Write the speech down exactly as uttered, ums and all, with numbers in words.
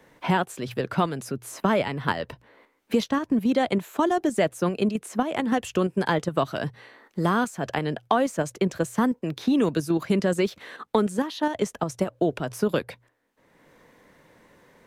Herzlich willkommen zu Zweieinhalb. Wir starten wieder in voller Besetzung in die zweieinhalb Stunden alte Woche. Lars hat einen äußerst interessanten Kinobesuch hinter sich und Sascha ist aus der Oper zurück.